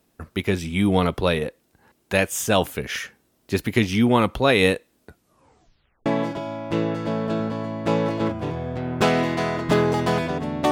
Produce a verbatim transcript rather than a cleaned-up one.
because you want to play it. That's selfish. Just because you want to play it.